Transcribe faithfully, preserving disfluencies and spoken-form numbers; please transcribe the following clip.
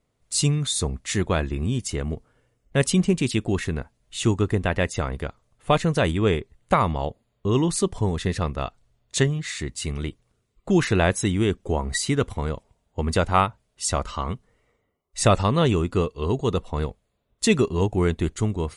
惊悚志怪灵异节目。那今天这期故事呢，修哥跟大家讲一个发生在一位大毛俄罗斯朋友身上的真实经历。故事来自一位广西的朋友，我们叫他小唐。小唐呢有一个俄国的朋友，这个俄国人对中国